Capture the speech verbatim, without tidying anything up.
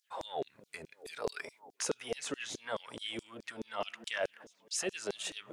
home in Italy? So the answer is no, you do not get citizenship